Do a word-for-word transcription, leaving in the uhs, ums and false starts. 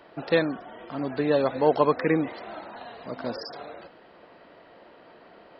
inteen aanu dayay waxba u qaba karin wakaas